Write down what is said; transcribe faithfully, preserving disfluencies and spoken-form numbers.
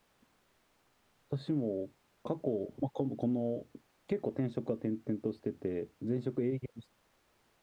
私も過去、まあ、この、この結構転職は転々としてて、前職営業